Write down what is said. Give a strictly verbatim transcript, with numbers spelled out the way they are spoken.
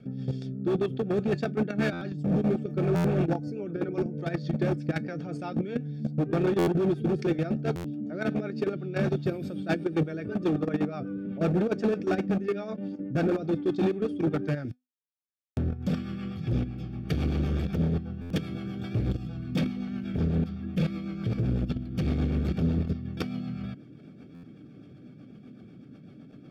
तो दोस्तों बहुत ही अच्छा प्रिंटर है। आज इस वीडियो में उसको करने वाला हूं अनबॉक्सिंग और देने वाला हूं प्राइस डिटेल्स, क्या क्या था साथ में। तो बन रही है वीडियो में शुरू से लेकर अंत तक। अगर आप हमारे चैनल पर नए हैं तो चैनल को सब्सक्राइब करके बेल आइकन जरूर दबाइएगा और वीडियो अच्छा लगे तो लाइक कर दीजिएगा। धन्यवाद दोस्तों, चलिए वीडियो शुरू करते हैं।